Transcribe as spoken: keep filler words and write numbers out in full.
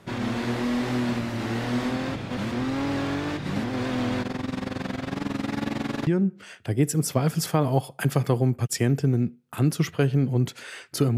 Da geht es im Zweifelsfall auch einfach darum, Patientinnen anzusprechen und zu ermutigen,